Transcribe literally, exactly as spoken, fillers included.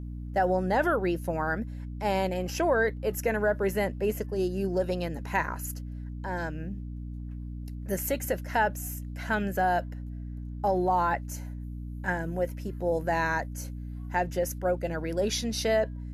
that will never reform. And in short, it's going to represent basically you living in the past. Um, the Six of Cups comes up a lot um, with people that have just broken a relationship.